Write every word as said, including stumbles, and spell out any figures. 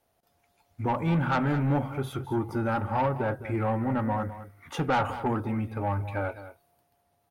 با این همه مهر سکوت زدنها در پیرامونمان چه برخوردی میتوان کرد؟